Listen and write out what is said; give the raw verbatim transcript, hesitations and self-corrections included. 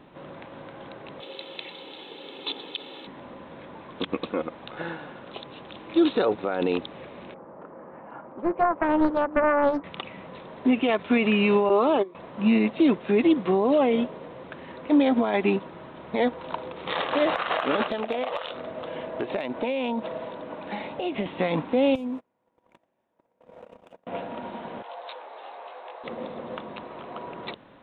You're so funny. You're so funny, little boy. Look how pretty you are. You're a pretty boy. Come here, Whitey. Here. Here. You want some dirt? The same thing. It's the same thing.